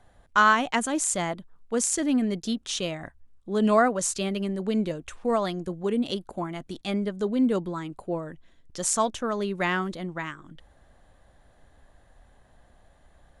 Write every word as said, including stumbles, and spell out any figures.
I, as I said, was sitting in the deep chair. Lenora was standing in the window, twirling the wooden acorn at the end of the window blind cord, desultorily round and round.